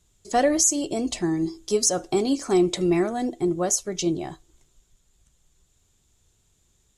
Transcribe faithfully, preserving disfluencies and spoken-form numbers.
The Confederacy in turn gives up any claim to Maryland and West Virginia.